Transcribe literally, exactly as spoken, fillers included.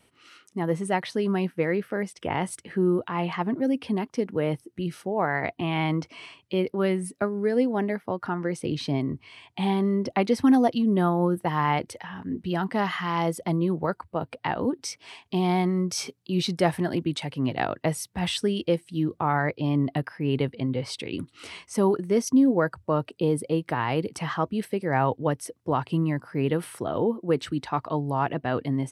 Now, this is actually my very first guest who I haven't really connected with before, and it was a really wonderful conversation. And I just want to let you know that um, Bianca has a new workbook out, and you should definitely be checking it out, especially if you are in a creative industry. So this new workbook is a guide to help you figure out what's blocking your creative flow, which we talk a lot about in this